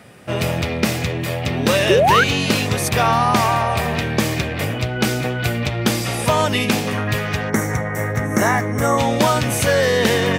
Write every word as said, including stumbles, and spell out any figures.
where they were scarred. Funny that no one said